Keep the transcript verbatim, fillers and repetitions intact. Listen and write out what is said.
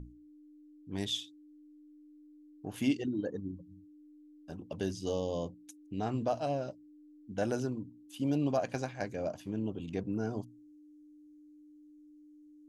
ماشي. وفي ال ال ال- بالظبط. نان بقى، ده لازم في منه بقى كذا حاجة بقى، في منه بالجبنة.